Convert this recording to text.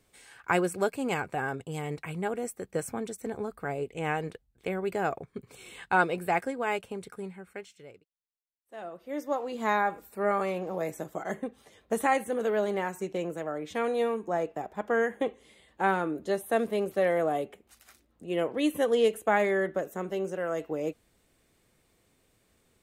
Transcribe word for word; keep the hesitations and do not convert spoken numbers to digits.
I was looking at them and I noticed that this one just didn't look right. And there we go. Um, exactly why I came to clean her fridge today. So here's what we have throwing away so far. Besides some of the really nasty things I've already shown you, like that pepper, um, just some things that are like, you know, recently expired, but some things that are like way